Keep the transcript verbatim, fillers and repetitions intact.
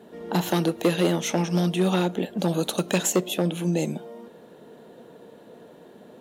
afin d'opérer un changement durable dans votre perception de vous-même.